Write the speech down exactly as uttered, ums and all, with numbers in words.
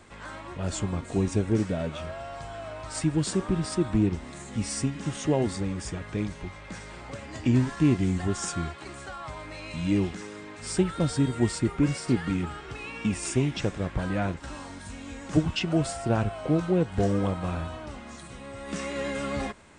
Mas uma coisa é verdade. Se você perceber que sinto sua ausência a tempo, eu terei você. E eu, sem fazer você perceber e sem te atrapalhar, vou te mostrar como é bom amar.